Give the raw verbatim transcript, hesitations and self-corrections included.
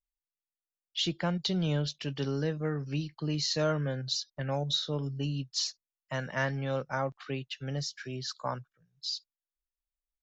She continues to deliver weekly sermons and also leads an annual Outreach Ministries Conference.